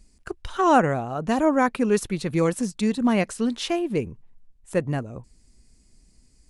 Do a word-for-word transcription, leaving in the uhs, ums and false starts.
"Kapara, that oracular speech of yours is due to my excellent shaving," said Nello.